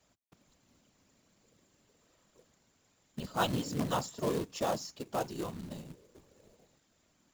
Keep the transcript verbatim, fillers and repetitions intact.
Механизм настрой участки подъемные.